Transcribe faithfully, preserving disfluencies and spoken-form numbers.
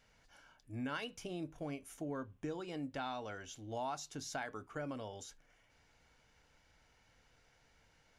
nineteen point four billion dollars lost to cyber criminals.